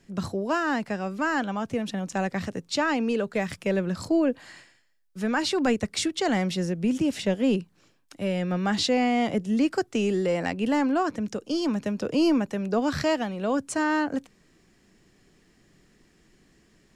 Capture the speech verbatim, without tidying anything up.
בחורה, קרוון, אמרתי להם שאני רוצה לקחת את שי, מי לוקח כלב לחול, ומשהו בהתעקשות שלהם, שזה בלתי אפשרי, ממש הדליק אותי להגיד להם, לא, אתם טועים, אתם טועים, אתם דור אחר, אני לא רוצה...